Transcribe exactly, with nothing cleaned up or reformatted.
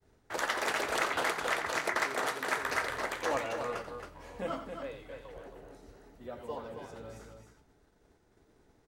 Whatever. Hey, you got the one.